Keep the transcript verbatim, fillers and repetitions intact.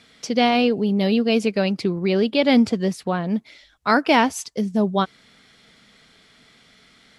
Today, we know you guys are going to really get into this one. Our guest is the one